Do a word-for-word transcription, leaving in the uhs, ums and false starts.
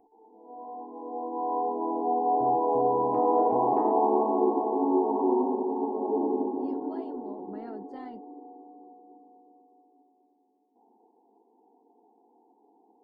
因为我没有在